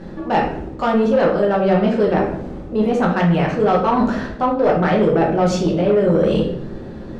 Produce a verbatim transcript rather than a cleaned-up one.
แบบกรณีที่แบบเออเรายังไม่เคยแบบมีเพศสัมพันธ์เนี่ยคือเราต้องต้องตรวจไหมหรือแบบเราฉีดได้เลย